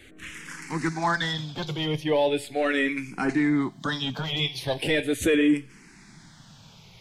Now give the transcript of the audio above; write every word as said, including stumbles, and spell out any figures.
Well, good morning. Good to be with you all this morning. I do bring you greetings from Kansas City.